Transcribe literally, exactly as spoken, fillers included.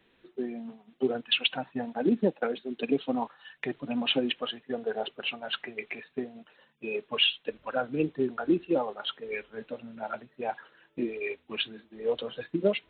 eh, durante su estancia en Galicia a través de un teléfono que ponemos a disposición de las personas que, que estén eh, pues temporalmente en Galicia o las que retornen a Galicia eh, pues desde otros destinos.